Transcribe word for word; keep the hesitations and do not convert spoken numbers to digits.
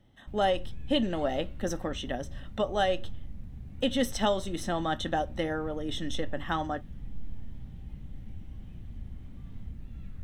like, hidden away, because of course she does, but, like, it just tells you so much about their relationship and how much